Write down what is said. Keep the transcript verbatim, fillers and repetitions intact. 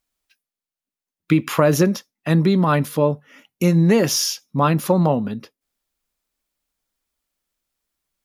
Be present and be mindful in this mindful moment.